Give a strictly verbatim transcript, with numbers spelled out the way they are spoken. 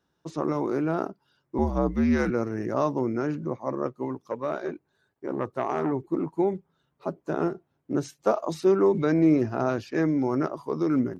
وصلوا إلى وهابية للرياض ونجد وحركوا القبائل، يلا تعالوا كلكم حتى نستأصل بني هاشم ونأخذ الملك.